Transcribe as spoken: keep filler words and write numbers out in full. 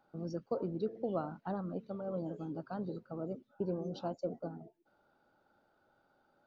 yavuze ko ibiri kuba ari amahitamo y'Abanyarwanda kandi bikaba biri mu bushake bwabo